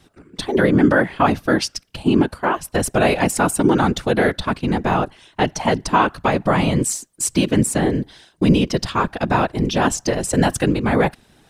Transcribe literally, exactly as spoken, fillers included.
I'm trying to remember how I first came across this, but I, I saw someone on Twitter talking about a TED Talk by Brian Stevenson. We need to talk about injustice, and that's going to be my rec-